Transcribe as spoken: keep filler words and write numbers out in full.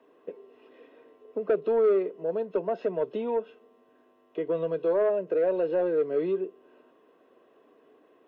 Nunca tuve momentos más emotivos que cuando me tocaba entregar la llave de Mevir